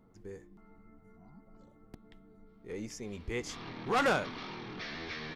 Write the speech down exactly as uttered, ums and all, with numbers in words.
Bit. Yeah, you see me, bitch. Run up!